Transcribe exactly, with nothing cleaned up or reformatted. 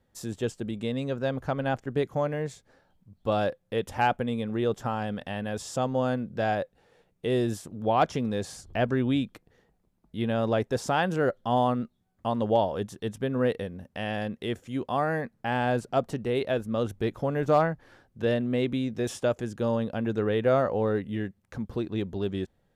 This is just the beginning of them coming after Bitcoiners, but it's happening in real time. And as someone that is watching this every week, you know, like the signs are on on the wall. It's it's been written. And if you aren't as up to date as most Bitcoiners are, then maybe this stuff is going under the radar, or you're completely oblivious.